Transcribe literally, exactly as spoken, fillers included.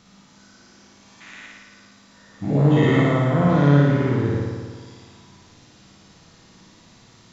мультик моana на ютубе